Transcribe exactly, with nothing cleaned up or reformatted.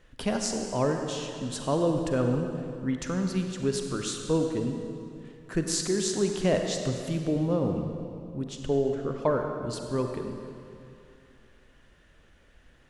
Castle Arch, whose hollow tone returns each whisper spoken, could scarcely catch the feeble moan which told her heart was broken.